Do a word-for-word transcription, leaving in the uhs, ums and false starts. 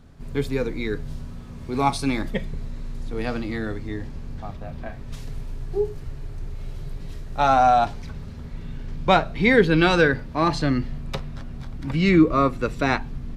There's the other ear. We lost an ear. So we have an ear over here. Pop that back. Uh, but here's another awesome view of the fat